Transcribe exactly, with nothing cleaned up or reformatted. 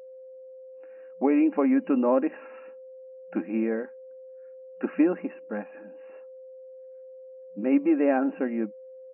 waiting for you to notice, to hear, to feel His presence. Maybe the answer you've